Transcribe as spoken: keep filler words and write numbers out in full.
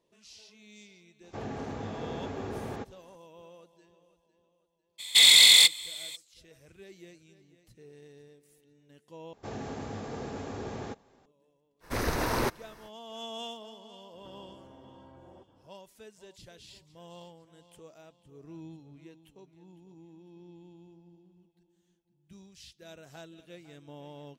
حافظ چشمان تو ابروی تو بود، دوش در حلقه ما